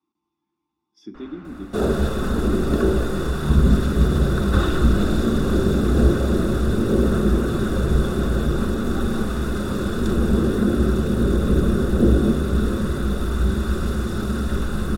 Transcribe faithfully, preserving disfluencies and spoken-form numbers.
C'était l'une des